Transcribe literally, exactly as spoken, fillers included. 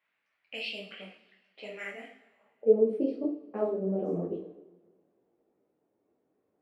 Ejemplo, llamada de un fijo a un número móvil.